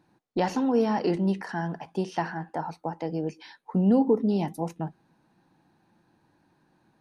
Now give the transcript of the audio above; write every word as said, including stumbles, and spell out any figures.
Ялангуяа Эрник хаан, Атилла хаантай холбоотой гэвэл Хүннү хүрний язгууртнууд